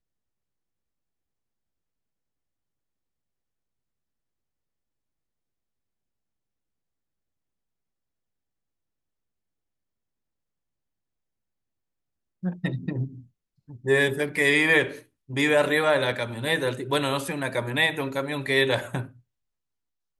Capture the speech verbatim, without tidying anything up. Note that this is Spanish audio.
Debe ser que vive, vive arriba de la camioneta. el ti- Bueno, no sé, una camioneta, un camión que era.